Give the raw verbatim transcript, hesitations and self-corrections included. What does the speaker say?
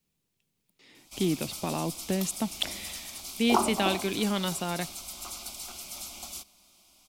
Kiitos palautteesta. Vitsi, tää oli kyllä ihana saada